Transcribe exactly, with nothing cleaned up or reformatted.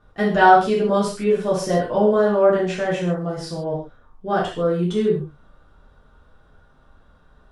And Balki the most beautiful said, O my lord and treasure of my soul, what will you do?